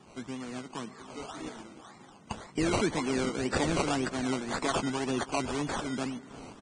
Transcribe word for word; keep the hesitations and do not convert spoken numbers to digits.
Virginia, you have a point. Yeah, I think you're very common for like when a lot of discussion of all those clubs are interested in them.